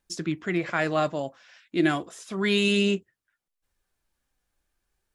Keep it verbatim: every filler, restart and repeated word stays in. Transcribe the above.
to be pretty high level, you know, three